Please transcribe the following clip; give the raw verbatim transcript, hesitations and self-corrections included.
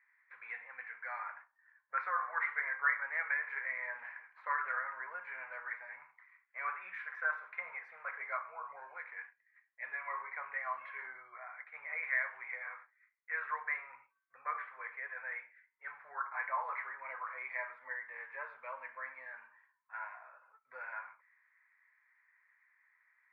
to be an image of God, but started worshiping a graven image and started their own religion and everything. And with each successive king, it seemed like they got more and more wicked. And then where we come down to uh, King Ahab, we have Israel being the most wicked, and they import idolatry whenever Ahab is married to Jezebel, and they bring in uh, the